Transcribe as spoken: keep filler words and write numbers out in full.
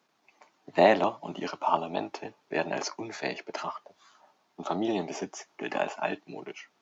Wähler und ihre Parlamente werden als unfähig betrachtet, und Familienbesitz gilt als altmodisch.